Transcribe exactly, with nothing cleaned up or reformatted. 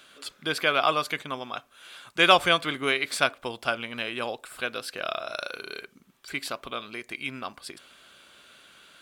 Det ska det, alla ska kunna vara med. Det är därför jag inte vill gå exakt på hur tävlingen är. Jag och Fredde ska fixa på den lite innan precis.